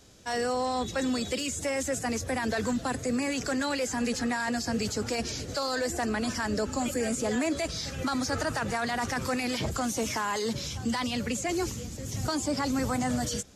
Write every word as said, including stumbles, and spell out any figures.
Pues muy tristes, están esperando algún parte médico, no les han dicho nada, nos han dicho que todo lo están manejando confidencialmente. Vamos a tratar de hablar acá con el concejal Daniel Briceño. Concejal, muy buenas noches.